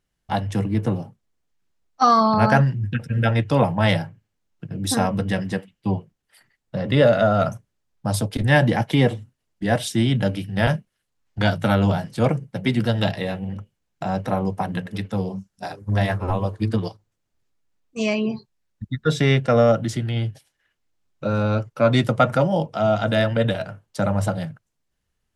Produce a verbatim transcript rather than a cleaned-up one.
hancur gitu loh. Karena Oh, kan dekat rendang itu lama ya, bisa hmm. berjam-jam itu. Jadi eh, masukinnya di akhir, biar si dagingnya nggak terlalu hancur, tapi juga nggak yang eh, terlalu padat gitu, nggak nggak yang alot gitu loh. Iya, iya. Itu sih kalau di sini. Eh, kalau di tempat kamu eh, ada yang beda cara masaknya.